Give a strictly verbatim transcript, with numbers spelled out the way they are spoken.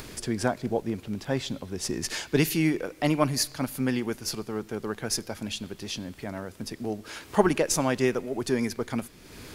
to exactly what the implementation of this is. But if you, anyone who's kind of familiar with the sort of the, the, the recursive definition of addition in Peano arithmetic will probably get some idea that what we're doing is we're kind of